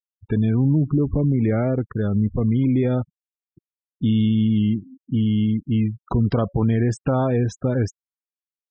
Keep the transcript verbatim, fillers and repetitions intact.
tener un núcleo familiar, crear mi familia y, y, y contraponer esta, esta,